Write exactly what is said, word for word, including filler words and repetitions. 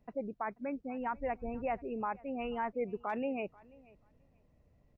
ऐसे डिपार्टमेंट्स हैं, यहाँ पे कहेंगे ऐसे इमारतें हैं, यहाँ से दुकानें हैं,